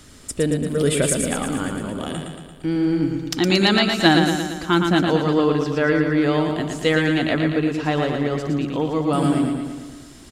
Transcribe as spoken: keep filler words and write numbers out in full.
It's been really stressing me out, and I'm not gonna lie. Mm, I mean, that makes sense. Content overload is very real, and staring at everybody's highlight reels can be overwhelming.